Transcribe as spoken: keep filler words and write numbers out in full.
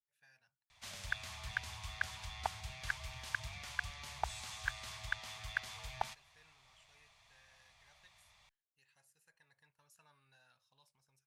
فعلا. الفيلم مع شوية جرافيكس يحسسك انك انت مثلا آه، خلاص مثلا